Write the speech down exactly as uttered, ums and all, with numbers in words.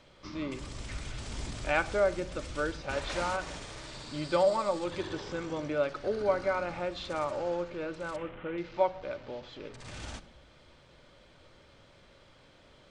See, after I get the first headshot, you don't want to look at the symbol and be like, oh, I got a headshot, oh, okay, doesn't that look pretty? Fuck that bullshit.